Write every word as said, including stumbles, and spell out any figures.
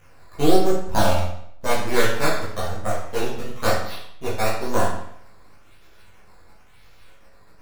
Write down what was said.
Pool with Paul, that we are justified by faith in Christ without the law.